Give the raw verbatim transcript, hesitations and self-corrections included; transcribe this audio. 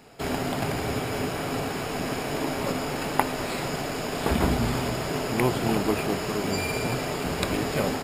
Вот небольшой